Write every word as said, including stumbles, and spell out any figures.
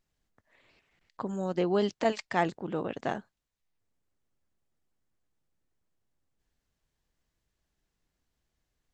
como de vuelta al cálculo, ¿verdad?